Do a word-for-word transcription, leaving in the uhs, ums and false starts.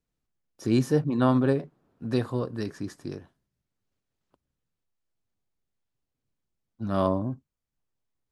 Si dices mi nombre, dejo de existir. No.